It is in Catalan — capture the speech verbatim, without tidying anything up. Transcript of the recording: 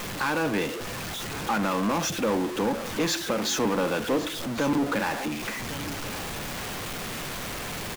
Ara bé, en el nostre autor és per sobre de tot democràtic.